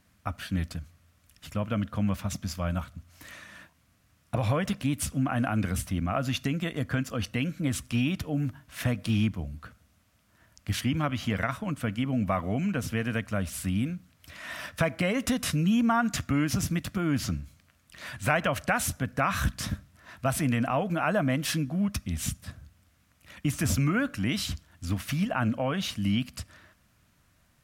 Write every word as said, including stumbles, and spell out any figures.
Abschnitte. Ich glaube, damit kommen wir fast bis Weihnachten. Aber heute geht es um ein anderes Thema. Also ich denke, ihr könnt es euch denken, es geht um Vergebung. Geschrieben habe ich hier Rache und Vergebung. Warum? Das werdet ihr gleich sehen. Vergeltet niemand Böses mit Bösem. Seid auf das bedacht, was in den Augen aller Menschen gut ist. Ist es möglich, so viel an euch liegt,